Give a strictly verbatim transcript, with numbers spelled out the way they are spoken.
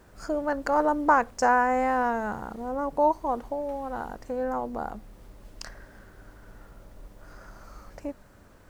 คือมันก็ลำบากใจอ่ะแล้วเราก็ขอโทษอ่ะที่เราแบบที่